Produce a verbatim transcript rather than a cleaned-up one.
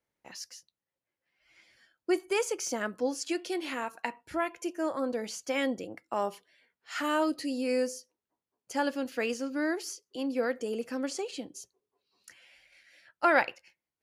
tasks. With these examples, you can have a practical understanding of how to use telephone phrasal verbs in your daily conversations. All right,